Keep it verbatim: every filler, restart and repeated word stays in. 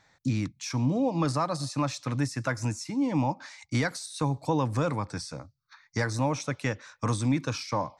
І чому ми зараз усі наші традиції так знецінюємо, і як з цього кола вирватися? Як, знову ж таки, розуміти, що